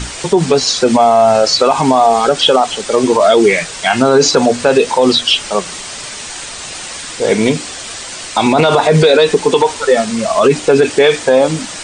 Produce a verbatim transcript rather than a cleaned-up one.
كتب، بس ما الصراحه ما اعرفش العب شطرنج قوي يعني يعني انا لسه مبتدئ خالص في الشطرنج. فاهمني؟ اما انا بحب قرايه الكتب اكتر، يعني قريت كذا كتاب فاهم.